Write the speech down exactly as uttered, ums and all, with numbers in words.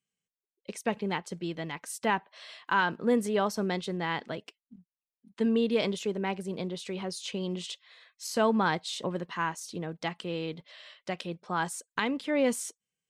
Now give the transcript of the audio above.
expecting that to be the next step. Um, Lindsay also mentioned that like the media industry, the magazine industry has changed so much over the past, you know, decade, decade plus. I'm curious,